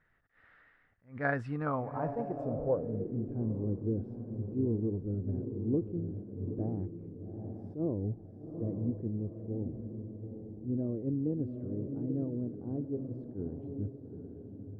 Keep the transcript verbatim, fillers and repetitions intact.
And guys, you know, I think it's important in times like this to do a little bit of that looking back so that you can look forward. You know, in ministry, I know when I get discouraged, the